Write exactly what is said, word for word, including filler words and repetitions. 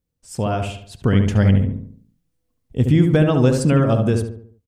slash spring training. If you've been a listener of this